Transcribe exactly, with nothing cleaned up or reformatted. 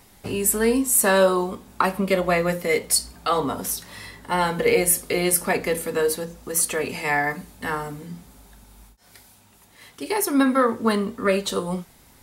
easily, so I can get away with it almost. Um, but it is, it is quite good for those with, with straight hair. Um, do you guys remember when Rachel